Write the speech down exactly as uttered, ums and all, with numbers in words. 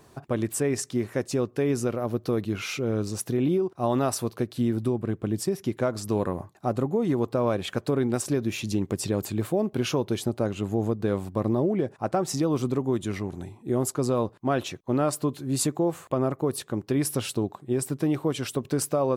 Полицейский хотел тейзер, а в итоге ш, застрелил. А у нас вот какие добрые полицейские, как здорово. А другой его товарищ, который на следующий день потерял телефон, пришел точно так же в ОВД в Барнауле, а там сидел уже другой дежурный. И он сказал: мальчик, у нас тут висяков по наркотикам триста штук. Если ты не хочешь, чтобы ты стал